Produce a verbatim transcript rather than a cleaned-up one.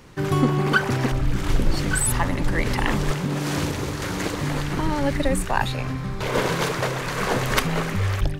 She's having a great time. Oh, look at her splashing.